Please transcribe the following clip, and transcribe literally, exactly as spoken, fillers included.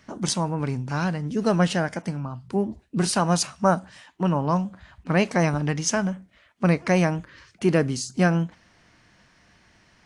bersama pemerintah dan juga masyarakat yang mampu bersama-sama menolong mereka yang ada di sana, mereka yang tidak bisa, yang